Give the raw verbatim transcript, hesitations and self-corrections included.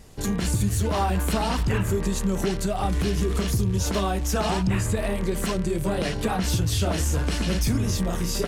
Du bist viel zu einfach, bin für dich ne rote Ampel, hier kommst du nicht weiter. Der nächste Engel von dir war ja ganz schön scheiße. Natürlich mach ich